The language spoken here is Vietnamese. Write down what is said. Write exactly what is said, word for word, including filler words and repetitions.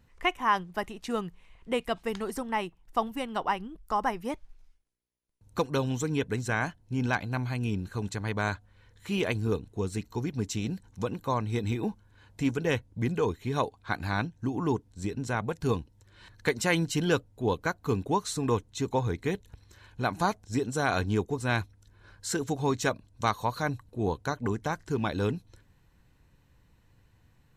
khách hàng và thị trường. Đề cập về nội dung này, phóng viên Ngọc Ánh có bài viết. Cộng đồng doanh nghiệp đánh giá nhìn lại năm hai nghìn không trăm hai mươi ba, khi ảnh hưởng của dịch covid mười chín vẫn còn hiện hữu, thì vấn đề biến đổi khí hậu, hạn hán, lũ lụt diễn ra bất thường. Cạnh tranh chiến lược của các cường quốc xung đột chưa có hồi kết, lạm phát diễn ra ở nhiều quốc gia, sự phục hồi chậm và khó khăn của các đối tác thương mại lớn.